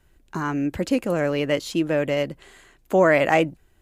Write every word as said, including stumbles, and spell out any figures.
um, particularly that she voted for it. I